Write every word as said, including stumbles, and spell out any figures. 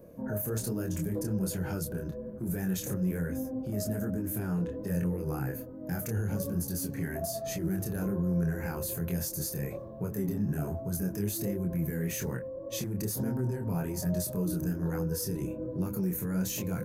Her first alleged victim was her husband, who vanished from the earth. He has never been found, dead or alive. After her husband's disappearance, she rented out a room in her house for guests to stay. What they didn't know was that their stay would be very short. She would dismember their bodies and dispose of them around the city. Luckily for us, she got